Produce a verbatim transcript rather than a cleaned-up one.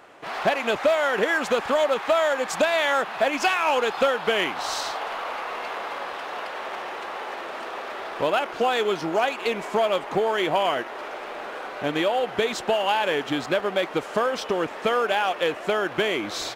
Heading to third. Here's the throw to third. It's there, and he's out at third base. Well, that play was right in front of Corey Hart. And the old baseball adage is never make the first or third out at third base.